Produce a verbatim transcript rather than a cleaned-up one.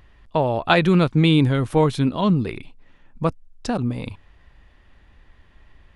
Oh, I do not mean her fortune only, but tell me,